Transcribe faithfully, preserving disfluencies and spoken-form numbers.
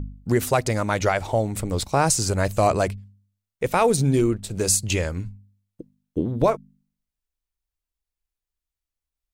reflecting on my drive home from those classes, and I thought, like, if I was new to this gym, what